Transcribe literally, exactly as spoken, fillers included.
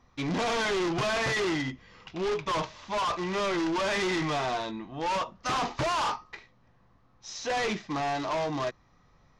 No way! What the fuck? No way, man! What the fuck? Safe, man. Oh my